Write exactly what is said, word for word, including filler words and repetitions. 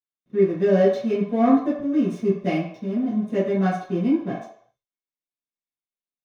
Through the village, he informed the police, who thanked him and said there must be an inquest.